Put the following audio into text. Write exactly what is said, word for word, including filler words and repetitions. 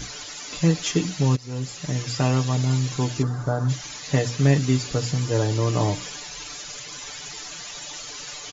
Catchick Moses and Saravanan Gopinathan has met this person that I know of.